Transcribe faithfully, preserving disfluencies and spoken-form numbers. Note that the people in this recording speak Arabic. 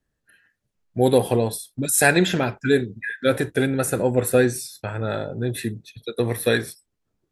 موضة وخلاص، بس هنمشي مع الترند يعني. دلوقتي الترند مثلا اوفر سايز، فاحنا نمشي بتيشيرتات اوفر سايز.